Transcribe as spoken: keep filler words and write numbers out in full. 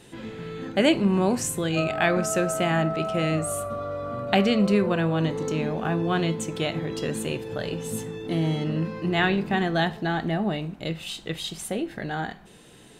I think mostly I was so sad because I didn't do what I wanted to do. I wanted to get her to a safe place. And now you're kind of left not knowing if she, if she's safe or not.